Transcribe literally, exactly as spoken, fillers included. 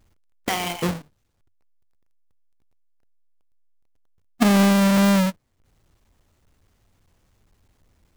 네. 음.